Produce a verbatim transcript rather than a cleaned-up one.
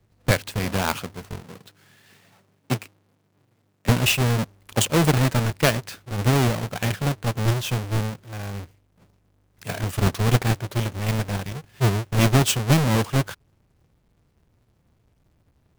per twee dagen bijvoorbeeld. Ik, en als je als overheid daar naar kijkt, dan wil je ook eigenlijk dat mensen hun, uh, ja, hun verantwoordelijkheid natuurlijk nemen daarin. Mm-hmm. En je wilt zo min mogelijk